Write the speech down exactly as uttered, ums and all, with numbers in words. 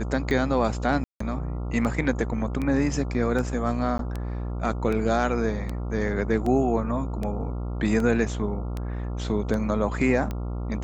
están quedando bastante, ¿no? Imagínate, como tú me dices que ahora se van a, a colgar de, de, de Google, ¿no? Como pidiéndole su, su tecnología.